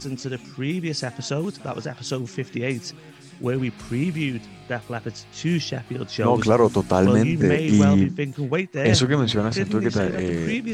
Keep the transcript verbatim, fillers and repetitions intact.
to the previous episode, that was episode fifty-eight, where we previewed Def Leppard's two Sheffield shows. No, claro, totalmente. Well, you may well be thinking, wait there, eso que mencionas, siento que te, eh,